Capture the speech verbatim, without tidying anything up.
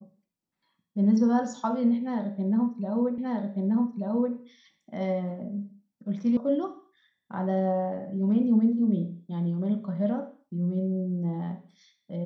بالنسبة بقى لصحابي إن إحنا ركنّاهم في الأول إحنا ركنّاهم في الأول آآ قُلتِ لي كُلّه على يومين، يومين، يومين، يعني يومين القاهرة، يومين آآ